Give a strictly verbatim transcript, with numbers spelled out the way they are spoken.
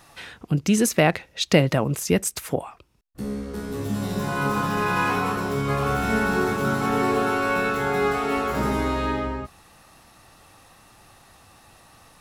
Und dieses Werk stellt er uns jetzt vor.